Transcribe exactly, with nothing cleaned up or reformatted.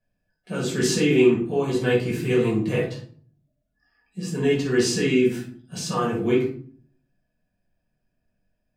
Does receiving always make you feel in debt? Is the need to receive a sign of weakness?